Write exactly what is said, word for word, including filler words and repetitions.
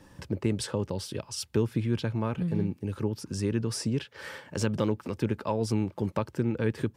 meteen beschouwd als ja, speelfiguur, zeg maar, mm-hmm. in, een, in een groot seriedossier. En ze hebben dan ook natuurlijk al zijn contacten uitge,